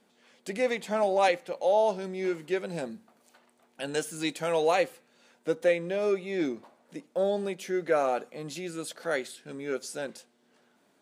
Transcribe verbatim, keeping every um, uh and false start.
to give eternal life to all whom you have given him. And this is eternal life, that they know you, the only true God, and Jesus Christ, whom you have sent.